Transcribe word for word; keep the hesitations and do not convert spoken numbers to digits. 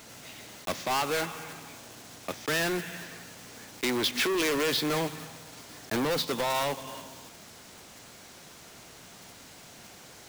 a father, a friend. He was truly original, and most of all,